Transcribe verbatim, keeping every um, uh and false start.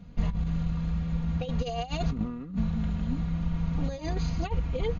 They did? Mm-hmm. Loose? What is